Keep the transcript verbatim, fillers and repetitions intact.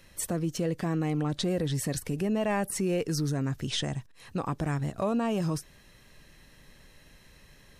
predstaviteľka najmladšej režisérskej generácie Zuzana Fischer. No a práve ona je host